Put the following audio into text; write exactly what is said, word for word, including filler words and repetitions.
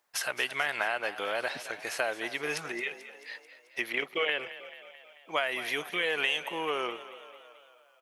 Não saber de mais nada agora, só quer saber de brasileiro. E viu que o, el... Uai, viu que o elenco